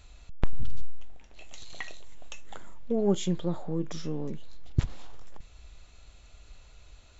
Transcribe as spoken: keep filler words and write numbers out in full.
очень плохой джой